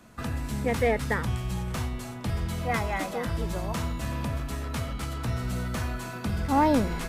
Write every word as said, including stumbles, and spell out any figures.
やったやった。ややや。大きいぞ。可愛いね。